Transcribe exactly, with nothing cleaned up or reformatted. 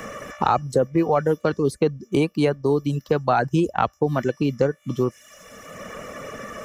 आप जब भी ऑर्डर करते हो उसके एक या दो दिन के बाद ही आपको मतलब कि इधर जो